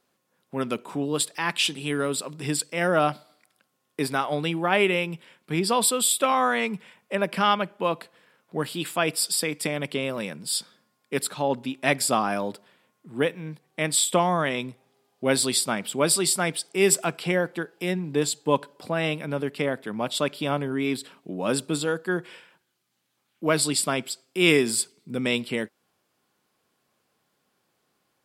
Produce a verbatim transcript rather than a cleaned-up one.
one of the coolest action heroes of his era, is not only writing, but he's also starring in a comic book where he fights satanic aliens. It's called The Exiled, written and starring Wesley Snipes. Wesley Snipes is a character in this book playing another character. Much like Keanu Reeves was Berserker, Wesley Snipes is the main character.